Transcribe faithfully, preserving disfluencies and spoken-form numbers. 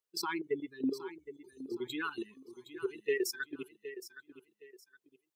design del livello originale, ovviamente sarà più difficile, sarà più difficile, sarà più difficile.